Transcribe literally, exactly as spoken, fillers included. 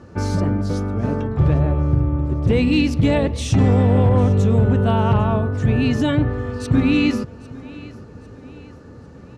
Sense threadbare. The days get shorter without reason. Squeeze